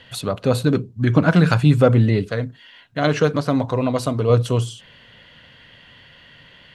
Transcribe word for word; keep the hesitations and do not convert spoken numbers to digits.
بس بقى بتبقى سيدة، بيكون اكل خفيف بقى بالليل، فاهم؟ يعني شويه مثلا مكرونه مثلا بالوايت صوص.